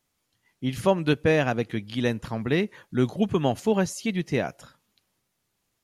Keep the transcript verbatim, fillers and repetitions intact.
Il forme de pair avec Guylaine Tremblay le Groupement forestier du théâtre.